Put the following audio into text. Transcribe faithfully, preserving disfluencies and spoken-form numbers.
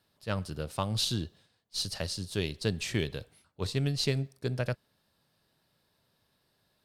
这样子的方式是才是最正确的。我先先跟大家